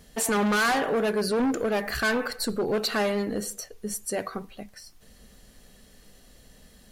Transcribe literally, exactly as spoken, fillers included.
Als normal oder gesund oder krank zu beurteilen ist, ist sehr komplex.